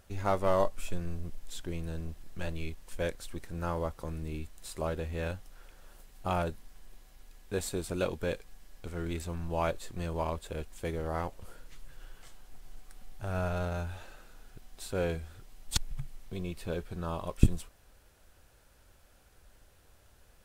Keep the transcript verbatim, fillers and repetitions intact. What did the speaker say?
We have our option screen and menu fixed. We can now work on the slider here. Uh, this is a little bit of a reason why it took me a while to figure out. Uh, so we need to open our options.